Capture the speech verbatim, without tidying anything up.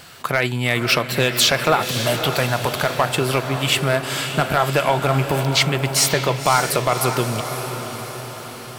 Ukrainie już od trzech lat. My tutaj na Podkarpaciu zrobiliśmy naprawdę ogrom i powinniśmy być z tego bardzo, bardzo dumni.